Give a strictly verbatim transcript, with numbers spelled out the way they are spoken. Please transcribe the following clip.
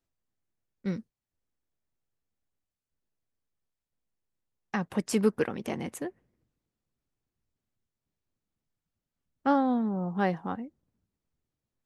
うん。あ、ポチ袋みたいなやつ。ああー、はいはい。